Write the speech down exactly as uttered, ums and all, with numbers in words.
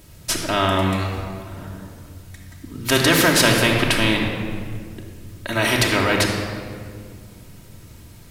Um, the difference, I think, between, and I hate to go right to